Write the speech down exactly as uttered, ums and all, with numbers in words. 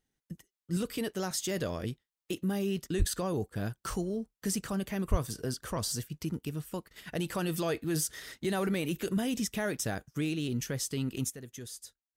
looking at The Last Jedi, it made Luke Skywalker cool because he kind of came across as, as cross as if he didn't give a fuck. And he kind of like was, you know what I mean? He made his character really interesting instead of just